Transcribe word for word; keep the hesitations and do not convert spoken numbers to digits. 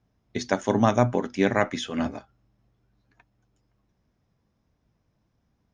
Está formada por tierra apisonada.